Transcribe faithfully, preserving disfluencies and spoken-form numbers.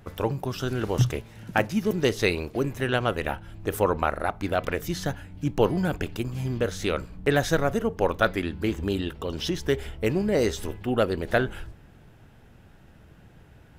troncos en el bosque, allí donde se encuentre la madera, de forma rápida, precisa y por una pequeña inversión. El aserradero portátil Big Mill consiste en una estructura de metal